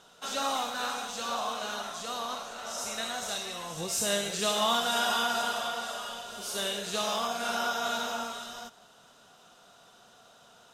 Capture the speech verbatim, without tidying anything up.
جانم جانم جان سینه نزن یا حسین جانم حسین جانم